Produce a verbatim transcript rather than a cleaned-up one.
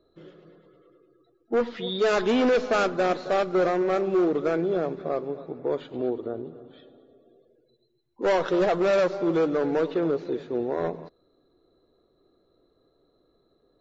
گفت یقین صد درصد دارم من مردنی هم. فرمود خب باش مردنی باش. واقعی ابن رسول الله ما که مثل شما